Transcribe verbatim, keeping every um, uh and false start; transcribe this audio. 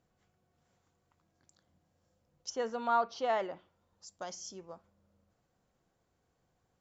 все замолчали спасибо